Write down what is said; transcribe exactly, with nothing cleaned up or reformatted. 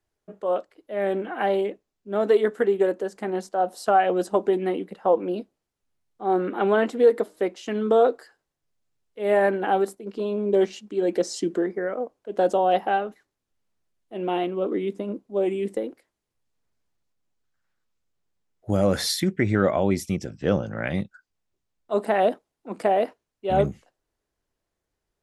book, and I know that you're pretty good at this kind of stuff, so I was hoping that you could help me. Um, I want it to be like a fiction book, and I was thinking there should be like a superhero, but that's all I have in mind. What were you think? What do you think? Well, a superhero always needs a villain, right? Okay. Okay. I Yep. mean,